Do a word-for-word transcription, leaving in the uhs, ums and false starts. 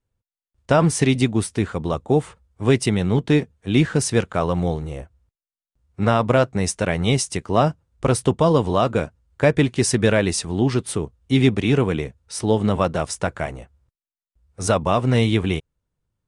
Там среди густых облаков в эти минуты лихо сверкала молния. На обратной стороне стекла проступала влага, капельки собирались в лужицу и вибрировали, словно вода в стакане. Забавное явление.